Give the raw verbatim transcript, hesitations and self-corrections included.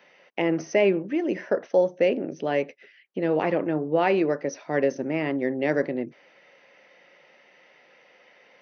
and say really hurtful things like, you know, I don't know why you work as hard as a man. You're never going to